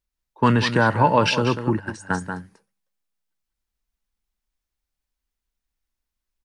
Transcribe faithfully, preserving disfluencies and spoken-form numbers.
کنشگرها عاشق پول هستند.